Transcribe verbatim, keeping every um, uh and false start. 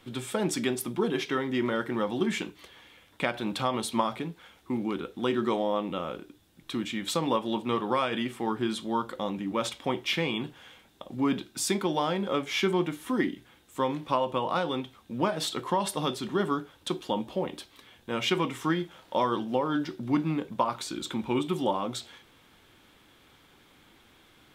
defense against the British during the American Revolution. Captain Thomas Machen, who would later go on uh, to achieve some level of notoriety for his work on the West Point chain, would sink a line of chevaux de frise from Palapel Island west across the Hudson River to Plum Point. Now, chevaux de frise are large wooden boxes composed of logs